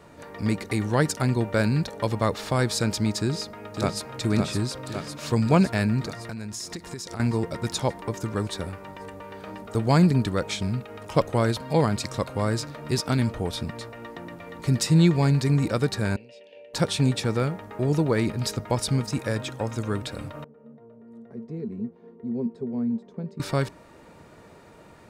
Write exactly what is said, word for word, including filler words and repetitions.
Make a right angle bend of about five centimeters, that's two inches, that's, that's, from one end, and then stick this angle at the top of the rotor. The winding direction, clockwise or anti-clockwise, is unimportant. Continue winding the other turns, touching each other all the way into the bottom of the edge of the rotor. Ideally, you want to wind twenty-five